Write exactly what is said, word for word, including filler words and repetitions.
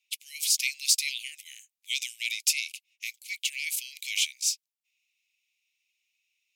Sproof stainless steel hardware, weather-ready teak, and quick-dry foam cushions.